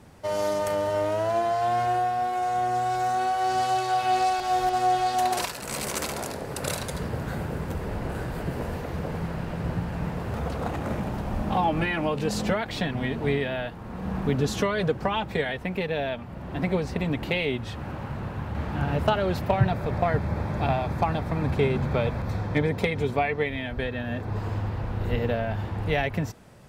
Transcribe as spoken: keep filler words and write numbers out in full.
Oh man, well, destruction. We we uh, we destroyed the prop here. I think it uh, I think it was hitting the cage. Uh, I thought it was far enough apart, uh, far enough from the cage, but maybe the cage was vibrating a bit, and it it uh, yeah, I can see